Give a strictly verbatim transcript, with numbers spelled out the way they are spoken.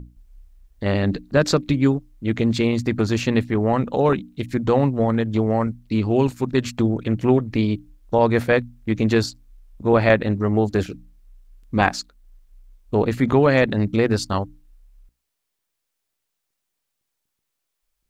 And that's up to you. You can change the position if you want, or if you don't want it, you want the whole footage to include the fog effect, you can just go ahead and remove this mask. So if we go ahead and play this now,